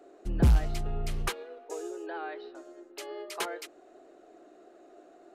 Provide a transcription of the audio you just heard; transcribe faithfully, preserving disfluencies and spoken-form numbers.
Nice, boy, you nice. Hard.